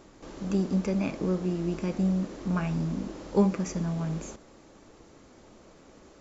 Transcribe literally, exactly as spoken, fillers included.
the Internet will be regarding my own personal ones